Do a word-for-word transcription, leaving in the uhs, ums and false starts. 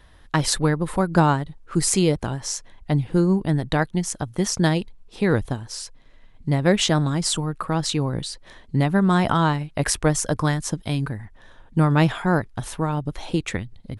I swear before God, who seeth us, and who in the darkness of this night heareth us, never shall my sword cross yours, never my eye express a glance of anger, nor my heart a throb of hatred against